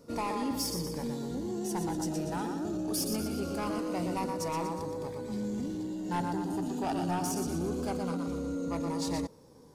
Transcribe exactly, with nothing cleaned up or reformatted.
तारीफ सुनकर समझ लेना उसने फेंका है पहला जाल तुम पर। ना तुम खुद को अल्लाह से दूर करना वरना शायद